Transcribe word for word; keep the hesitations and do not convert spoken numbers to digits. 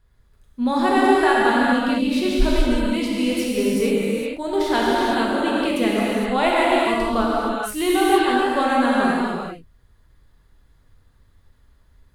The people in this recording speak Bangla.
মহারাজা তার বাহিনীকে বিশেষভাবে নির্দেশ দিয়েছিলেন যে কোনো সাধারণ নাগরিককে যেন হয়রানি অথবা শ্লীলতাহানি করা না হয়।